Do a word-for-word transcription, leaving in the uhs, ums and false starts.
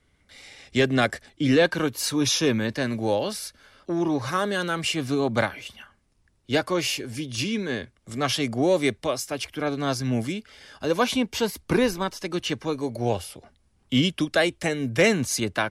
Jednak ilekroć słyszymy ten głos, uruchamia nam się wyobraźnia. Jakoś widzimy w naszej głowie postać, która do nas mówi, ale właśnie przez pryzmat tego ciepłego głosu. I tutaj tendencje tak